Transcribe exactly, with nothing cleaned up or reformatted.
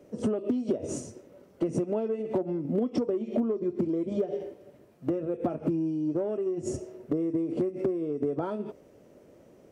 flotillas que se mueven con mucho vehículo de utilería, de repartidores, de, de gente de banco.